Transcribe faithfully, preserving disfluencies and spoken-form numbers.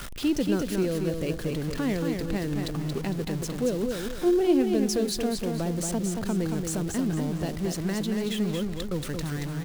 He did not feel that they could entirely depend on the evidence of will, or may have been so startled by the sudden coming of some animal that his imagination worked overtime.